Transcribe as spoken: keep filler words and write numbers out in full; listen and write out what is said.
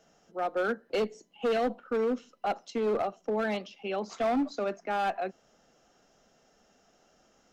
rubber. It's hail proof up to a four inch hailstone, so it's got a